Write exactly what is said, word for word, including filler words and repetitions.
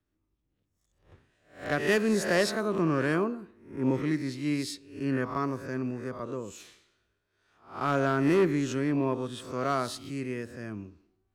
Κατέβηνε στα έσχατα των ωραίων, η μοχλή της γης είναι πάνω Θεέ μου δε παντός. Αλλά ανέβη η ζωή μου από της φθοράς, Κύριε Θεέ μου.